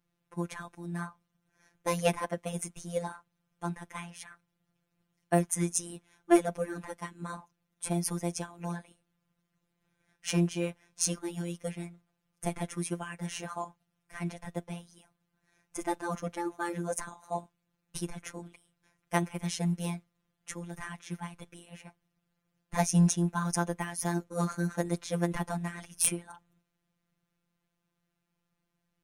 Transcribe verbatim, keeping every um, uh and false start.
不吵不闹，半夜他把被子提了，帮他盖上，而自己为了不让他感冒，蜷缩在角落里，甚至喜欢有一个人在他出去玩的时候看着他的背影，在他到处沾花惹草后替他处理，感慨他身边除了他之外的别人。他心情暴躁的打算恶狠狠地质问他到哪里去了。